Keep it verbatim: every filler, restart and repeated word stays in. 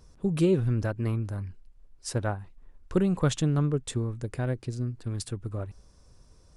Who gave him that name then? Said I, putting question number two of the catechism to Mister Peggotty.